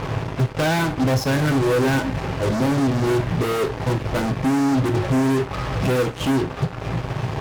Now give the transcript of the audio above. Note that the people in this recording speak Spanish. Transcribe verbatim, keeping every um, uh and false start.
Está basada en la novela homónima de Constantin Virgil Georgi.